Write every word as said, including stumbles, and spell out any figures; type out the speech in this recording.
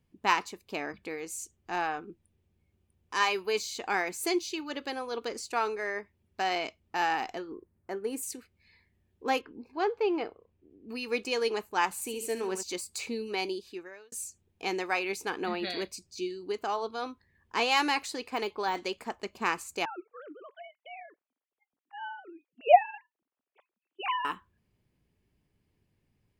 batch of characters. Um, I wish our Senshi would have been a little bit stronger, but uh, at, at least, like, one thing we were dealing with last season was just too many heroes, and the writers not knowing mm-hmm. what to do with all of them. I am actually kind of glad they cut the cast down. Yeah.